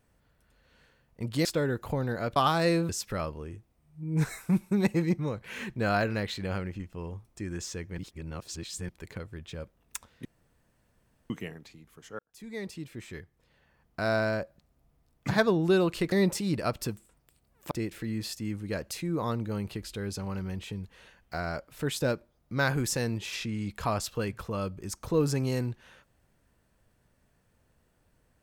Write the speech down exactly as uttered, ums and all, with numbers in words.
And game starter corner up five, probably. Maybe more. No, I don't actually know how many people do this segment. Good enough to snip the coverage up. Two guaranteed for sure. Two guaranteed for sure. Uh, I have a little kick guaranteed up to date for you, Steve. We got two ongoing Kickstarters I want to mention. Uh, first up, Mahu Senshi Cosplay Club is closing in.